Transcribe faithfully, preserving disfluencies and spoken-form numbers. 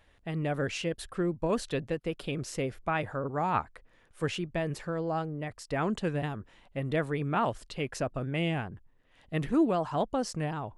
And never ship's crew boasted that they came safe by her rock, for she bends her long necks down to them, and every mouth takes up a man. And who will help us now?